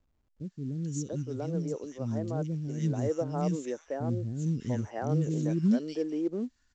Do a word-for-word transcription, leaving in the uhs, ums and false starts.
Dass solange wir unsere Heimat im Leibe haben, wir fern vom Herrn in der Fremde leben,